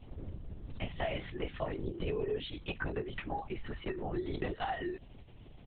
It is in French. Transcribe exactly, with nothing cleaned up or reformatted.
S A S défend une idéologie économiquement et socialement libérale.